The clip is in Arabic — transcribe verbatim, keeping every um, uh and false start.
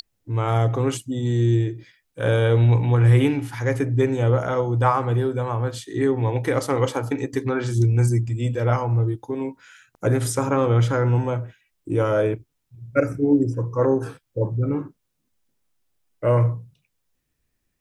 ما كانوش بي آه، م- ملهيين في حاجات الدنيا بقى، وده عمل ايه وده ما عملش ايه، وما ممكن اصلا ما يبقاش عارفين ايه التكنولوجيز اللي نزلت الجديده. لا، هم بيكونوا قاعدين في الصحراء، ما بيبقاش عارف ان هم ي- يعرفوا يفكروا في ربنا. اه.